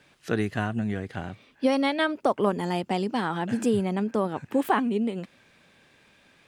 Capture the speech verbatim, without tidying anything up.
สวัสดีครับน้องย้อยครับย้อยแนะนำตกหล่นอะไรไปหรือเปล่าคะพี่จีแนะนำตัวกับผู้ฟังนิดนึง